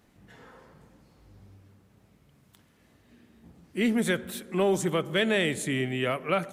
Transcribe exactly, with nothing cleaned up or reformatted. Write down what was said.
Ihmiset nousivat veneisiin ja lähtivät